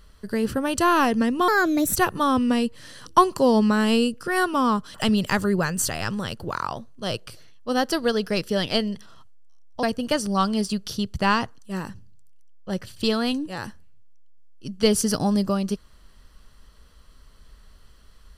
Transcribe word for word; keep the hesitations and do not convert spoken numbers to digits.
a grave for my dad, my mom, my stepmom, my uncle, my grandma. I mean, every Wednesday I'm like, wow. Like, well, that's a really great feeling. And I think as long as you keep that, yeah, like feeling, yeah, this is only going to